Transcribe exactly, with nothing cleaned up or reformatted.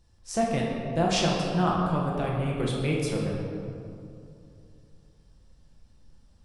Second, thou shalt not covet thy neighbor's maidservant.